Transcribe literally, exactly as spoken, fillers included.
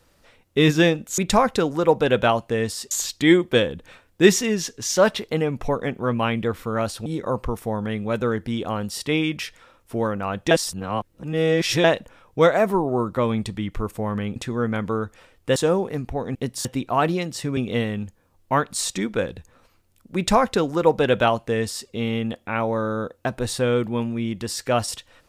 isn't, we talked a little bit about this, stupid. This is such an important reminder for us when we are performing, whether it be on stage, for an audition, wherever we're going to be performing, to remember that's so important. It's that the audience whoing in aren't stupid. We talked a little bit about this in our episode when we discussed